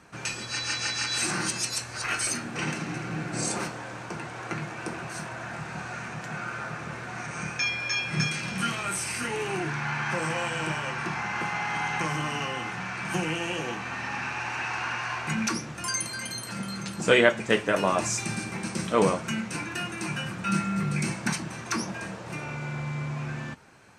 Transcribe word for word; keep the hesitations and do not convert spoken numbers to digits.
So you have to take that loss. Oh well.